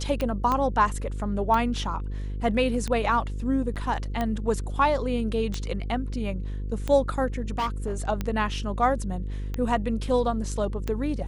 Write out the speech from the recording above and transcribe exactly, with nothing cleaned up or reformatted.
taken a bottle basket from the wine shop, had made his way out through the cut, and was quietly engaged in emptying the full cartridge boxes of the National Guardsmen who had been killed on the slope of the redoubt.